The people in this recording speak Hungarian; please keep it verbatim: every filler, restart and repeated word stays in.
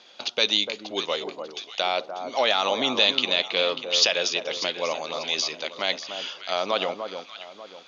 pedig, pedig kurva jó volt. Tehát ajánlom mindenkinek, szerezzétek meg valahonnan, nézzétek meg. Nagyon